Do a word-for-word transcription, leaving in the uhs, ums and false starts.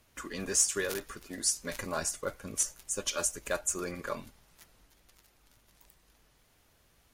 to industrially produced mechanized weapons such as the Gatling gun.